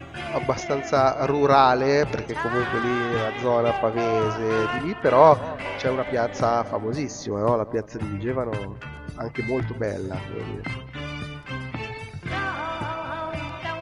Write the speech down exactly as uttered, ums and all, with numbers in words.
abbastanza rurale, perché comunque lì è la zona pavese di lì, però c'è una piazza famosissima, no? La piazza di Vigevano, anche molto bella, devo dire.